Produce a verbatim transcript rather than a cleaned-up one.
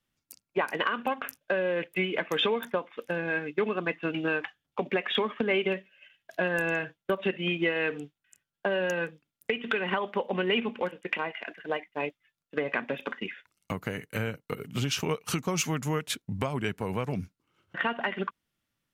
Ja, een aanpak uh, die ervoor zorgt dat uh, jongeren met een uh, complex zorgverleden, uh, dat we die uh, uh, beter kunnen helpen om een leven op orde te krijgen en tegelijkertijd te werken aan perspectief. Oké, okay, uh, er is gekozen voor het woord bouwdepot. Waarom? Het gaat eigenlijk